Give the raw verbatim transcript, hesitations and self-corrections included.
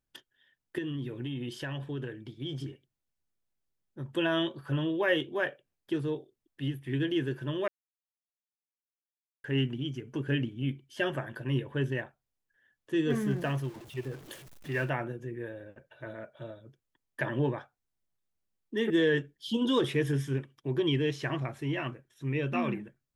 更有利于相互的理解。呃不然可能外外就说，比举个例子，可能外可以理解，不可理喻，相反可能也会这样。这个是当嗯。时我觉得比较大的这个呃呃感悟吧。那个星座确实是我跟你的想法是一样的，是没有道理嗯。的。